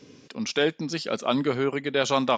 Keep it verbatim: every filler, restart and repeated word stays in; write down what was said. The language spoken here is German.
und stellten sich als Angehörige der Gendarmerie